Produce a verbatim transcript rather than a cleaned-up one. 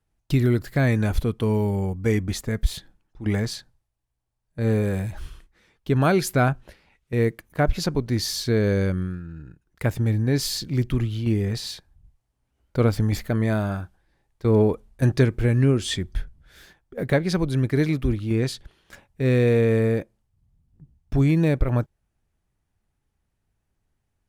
Κυριολεκτικά είναι αυτό το baby steps που λες. Ε, και μάλιστα ε, κάποιες από τις ε, καθημερινές λειτουργίες, τώρα θυμήθηκα μια, το entrepreneurship, κάποιες από τις μικρές λειτουργίες ε, που είναι πραγματικά